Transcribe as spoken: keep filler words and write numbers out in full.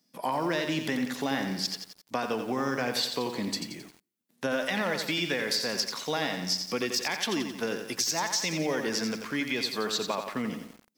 already been cleansed by the word I've spoken to you. The N R S V there says cleansed, but it's actually the exact same word as in the previous verse about pruning.